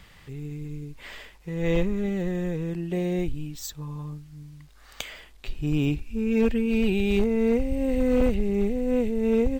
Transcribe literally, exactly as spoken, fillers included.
eleison. Kyrie